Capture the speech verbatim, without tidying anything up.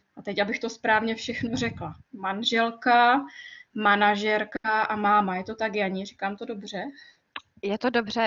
A teď, abych to správně všechno řekla. Manželka, manažerka a máma. Je to tak, Jani? Říkám to dobře? Je to dobře.